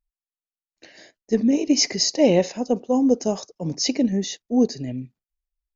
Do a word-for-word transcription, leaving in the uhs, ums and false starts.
De medyske stêf hat in plan betocht om it sikehús oer te nimmen.